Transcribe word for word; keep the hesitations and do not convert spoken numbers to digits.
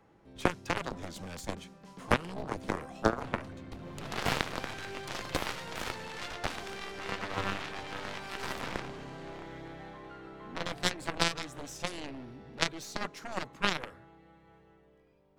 Chuck titled his message, Praying with Your Whole Heart. Many things are not always the same. That is so true of prayer.